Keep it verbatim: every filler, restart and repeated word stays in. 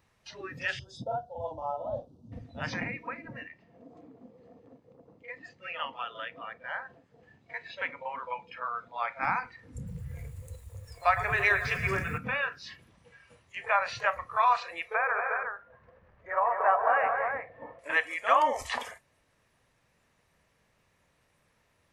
Truly disrespectful of my leg. And I said, hey, wait a minute. You can't just lean on my leg like that. You can't just make a motorboat turn like that. If I come in here and tip you into the fence, you've got to step across, and you better, better get off that leg. And if you don't,